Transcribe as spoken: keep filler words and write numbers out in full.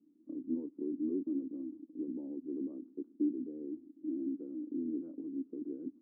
of northward movement of the, the balls at about six feet a day, and uh, we knew that wasn't so good.